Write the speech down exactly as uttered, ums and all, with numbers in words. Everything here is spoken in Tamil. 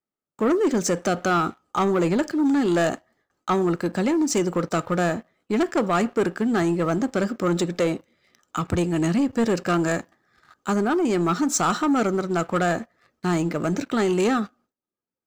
குழந்தைகள் செத்தாதான் அவங்கள இழக்கணும்னா இல்ல, அவங்களுக்கு கல்யாணம் செய்து கொடுத்தா கூட இழக்க வாய்ப்பு இருக்குன்னு நான் இங்க வந்த பிறகு புரிஞ்சுக்கிட்டேன். அப்படிங்க நிறைய பேர் இருக்காங்க. அதனால என் மகன் சாகாம இருந்திருந்தா கூட நான் இங்க வந்திருக்கலாம் இல்லையா?